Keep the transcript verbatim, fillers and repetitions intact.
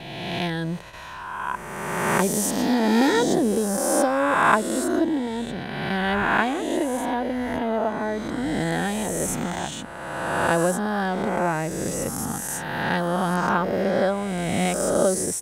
And I just can't imagine being so, I just couldn't imagine. And I, I actually was having kind of a hard time. And I had this crash. I wasn't allowed to drive for six months. I lived on the top of the hill in the next closest